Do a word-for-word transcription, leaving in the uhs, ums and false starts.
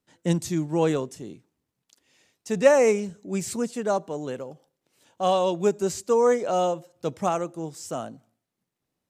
into royalty. Today, we switch it up a little uh, with the story of the prodigal son.